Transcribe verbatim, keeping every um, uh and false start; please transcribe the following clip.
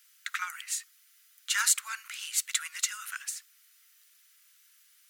Cloris, just one piece between the two of us.